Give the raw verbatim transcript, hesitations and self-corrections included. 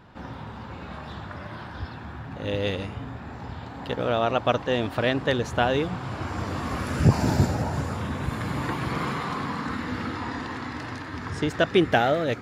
Eh, quiero grabar la parte de enfrente del estadio. Sí está pintado de aquí.